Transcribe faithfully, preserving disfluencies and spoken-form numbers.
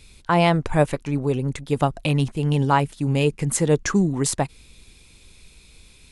I am perfectly willing to give up anything in life you may consider too respectable.